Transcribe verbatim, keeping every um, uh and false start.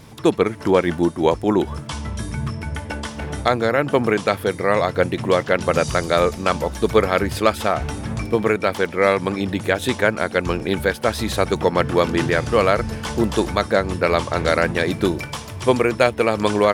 Oktober dua ribu dua puluh. Anggaran pemerintah federal akan dikeluarkan pada tanggal enam Oktober hari Selasa. Pemerintah federal mengindikasikan akan menginvestasi satu koma dua miliar dolar untuk magang dalam anggarannya itu. Pemerintah telah mengeluarkan